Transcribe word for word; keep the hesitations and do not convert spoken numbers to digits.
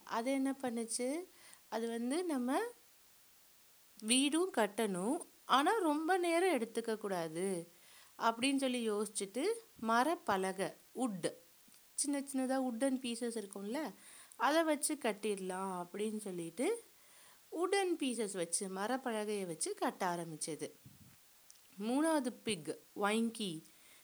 அது என்ன பண்ணுச்சு, அது வந்து நம்ம வீடும் கட்டணும். ஆனா ரொம்ப நேரம் எடுத்துக்க கூடாது. அப்படின்னு சொல்லி யோசிச்சுட்டு மரப்பலகை உட் சின்ன சின்னதா உட்டன் பீசஸ் இருக்கும்ல, அதை வச்சு கட்டிடலாம் அப்படின்னு சொல்லிட்டு உடன் பீசஸ் வச்சு மரப்பலகையை வச்சு கட்ட ஆரம்பிச்சது. மூணாவது பிக் வைங்கி